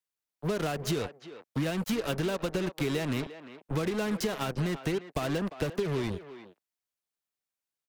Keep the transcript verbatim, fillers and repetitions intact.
व राज्य यांची अदलाबदल केल्याने वडिलांच्या आज्ञेचे पालन कसे होईल?